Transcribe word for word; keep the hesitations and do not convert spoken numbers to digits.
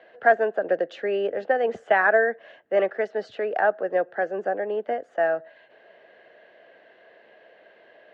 presents under the tree. There's nothing sadder than a Christmas tree up with no presents underneath it. So